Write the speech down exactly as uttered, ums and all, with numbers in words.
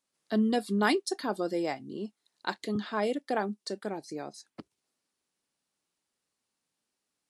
Yn Nyfnaint y cafodd ei eni ac yng Nghaergrawnt y graddiodd.